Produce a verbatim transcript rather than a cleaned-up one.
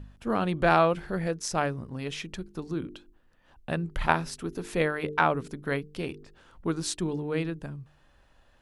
Dorani bowed her head silently as she took the lute, and passed with the fairy out of the great gate, where the stool awaited them.